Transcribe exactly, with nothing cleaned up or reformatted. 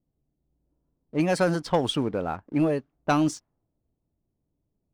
应该算是凑数的啦，因为当时